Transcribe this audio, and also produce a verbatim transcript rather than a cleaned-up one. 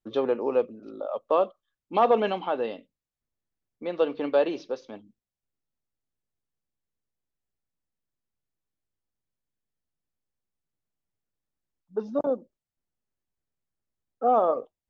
الجولة الأولى بالأبطال، ما ظل منهم حدا يعني. مين ظل؟ يمكن باريس بس منهم. بالضبط. اه